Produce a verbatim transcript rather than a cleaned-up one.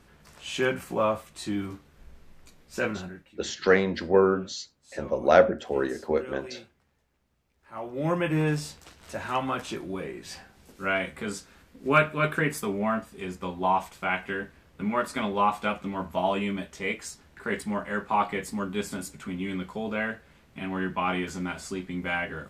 should fluff to seven hundred. The strange words and the laboratory equipment. Really how warm it is to how much it weighs. Right, because what, what creates the warmth is the loft factor. The more it's going to loft up, the more volume it takes. It creates more air pockets, more distance between you and the cold air, and where your body is in that sleeping bag or